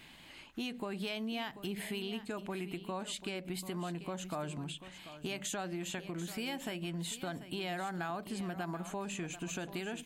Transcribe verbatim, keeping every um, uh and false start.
Η οικογένεια, οι φίλοι και ο πολιτικός και επιστημονικός κόσμος. Η εξόδιος ακολουθία θα γίνει στον Ιερό Ναό της Μεταμορφώσεως του Σωτήρος